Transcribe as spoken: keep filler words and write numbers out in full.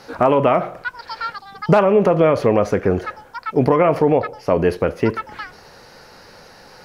Alo, da? Da, la nunta dumneavoastră urma să cânt. Un program frumos. S-au despărțit.